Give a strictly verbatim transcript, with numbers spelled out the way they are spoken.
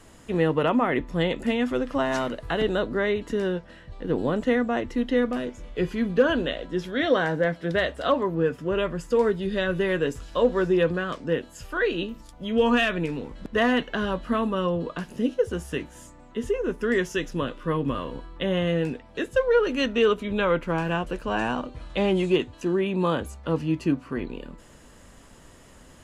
email, but I'm already paying paying for the cloud. I didn't upgrade to, is it one terabyte, two terabytes? If you've done that, just realize after that's over with, whatever storage you have there that's over the amount that's free, you won't have anymore. That uh, promo, I think it's a six, it's either three or six month promo, and it's a really good deal if you've never tried out the cloud, and you get three months of YouTube Premium.